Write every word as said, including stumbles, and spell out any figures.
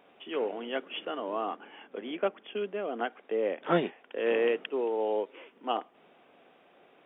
詩を翻訳したのは理学中ではなくて、はい、えーっとまあ